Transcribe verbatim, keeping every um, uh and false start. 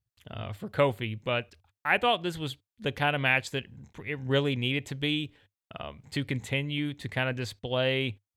uh, for Kofi. But I thought this was the kind of match that it really needed to be um, to continue to kind of display